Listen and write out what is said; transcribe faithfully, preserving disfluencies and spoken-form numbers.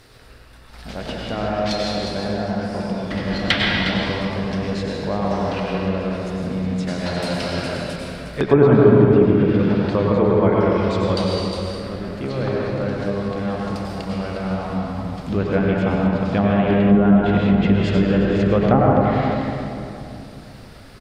La città è bella, di essere qua, iniziare a... E quali sono i tuoi obiettivi per il momento? Cosa vuoi fare per la squadra? L'obiettivo è portare il prodotto in alto, come era due o tre anni fa. Sappiamo che negli anni ci sono delle difficoltà.